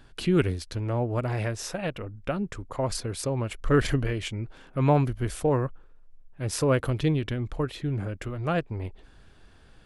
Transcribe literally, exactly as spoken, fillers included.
Curious to know what I had said or done to cause her so much perturbation a moment before, and so I continued to importune her to enlighten me.